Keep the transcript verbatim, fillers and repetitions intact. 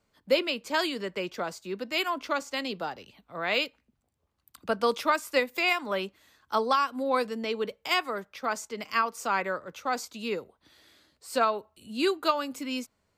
They may tell you that they trust you, but they don't trust anybody, all right? But they'll trust their family a lot more than they would ever trust an outsider or trust you. So you going to these